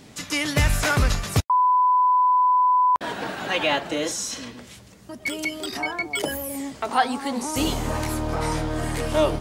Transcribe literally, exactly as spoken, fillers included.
I got this. I thought you couldn't see. Oh.